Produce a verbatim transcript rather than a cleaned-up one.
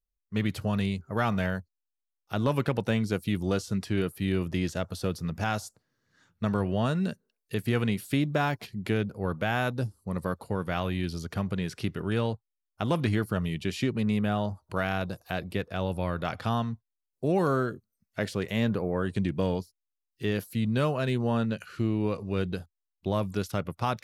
maybe twenty, around there. I'd love a couple things if you've listened to a few of these episodes in the past. Number one, if you have any feedback, good or bad, one of our core values as a company is keep it real. I'd love to hear from you. Just shoot me an email, brad at get elevar dot com, or actually, and or you can do both. If you know anyone who would love this type of podcast,